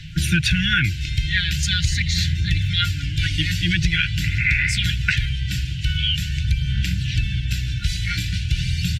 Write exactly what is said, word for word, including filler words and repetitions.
What's the time? Yeah, it's uh, six thirty-five in the morning. You, you meant to go. Sorry.